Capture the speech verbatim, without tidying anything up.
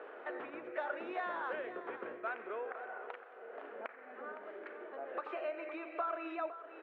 Beef Korea. Hey, beef is fun, bro. Pag si Ellie give Korea.